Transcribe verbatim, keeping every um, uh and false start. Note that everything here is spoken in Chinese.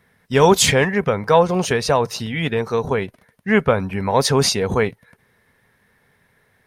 由全日本高中学校体育联合会、日本羽毛球协会、